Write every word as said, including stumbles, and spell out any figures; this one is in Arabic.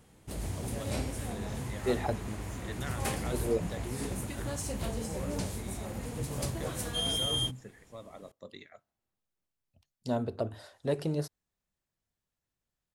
في الحد نعم في الحفاظ على الطبيعة. نعم بالطبع، لكن